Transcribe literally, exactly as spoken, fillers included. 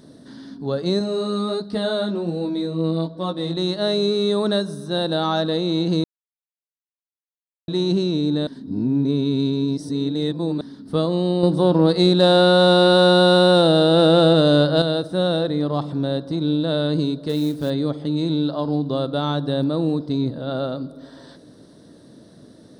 وإن كانوا من قبل أن ينزل عليهم لسلب فانظر إلى آثار رحمة الله كيف يحيي الأرض بعد موتها